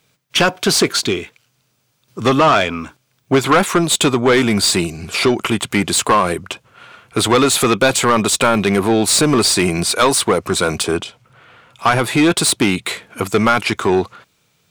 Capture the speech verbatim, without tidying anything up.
Chapter sixty. The Line. With reference to the whaling scene shortly to be described, as well as for the better understanding of all similar scenes elsewhere presented, I have here to speak of the magical